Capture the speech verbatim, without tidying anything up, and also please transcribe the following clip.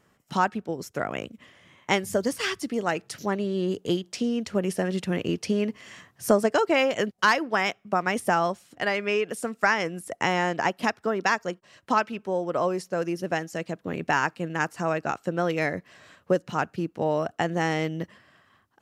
Pod People was throwing. And so this had to be like twenty eighteen, twenty seventeen, twenty eighteen. So I was like, okay. And I went by myself and I made some friends and I kept going back. Like Pod People would always throw these events. So I kept going back and that's how I got familiar with Pod People. And then